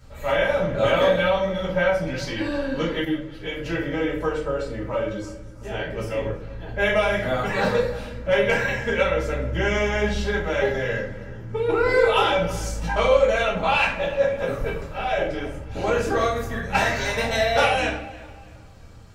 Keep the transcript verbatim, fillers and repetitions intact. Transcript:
I am. Okay. Now, now I'm in the passenger seat. Look, if you, if you go to your first person, you probably just yeah, look over. Yeah. Hey, buddy. Yeah. Hey, that was some good shit back there. Woo, I'm stoned out of my I just. What is wrong with your neck and head?